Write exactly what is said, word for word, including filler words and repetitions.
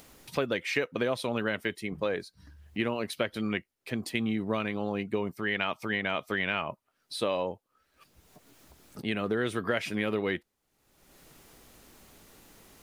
played like shit, but they also only ran fifteen plays. You don't expect them to continue running, only going three and out, three and out, three and out. So, you know, there is regression the other way.